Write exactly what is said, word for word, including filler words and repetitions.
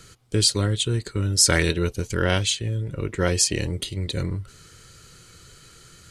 This largely coincided with the Thracian-Odrysian kingdom.